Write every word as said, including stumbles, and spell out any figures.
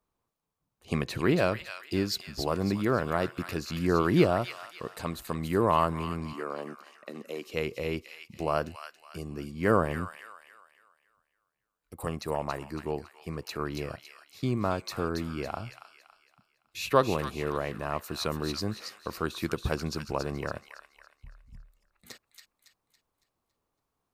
Hematuria is blood in the urine, right? Because urea, or it comes from uron, meaning urine, and aka blood in the urine. According to Almighty Google, hematuria. Hematuria. Struggling here right now for some reason, refers to the presence of blood in urine.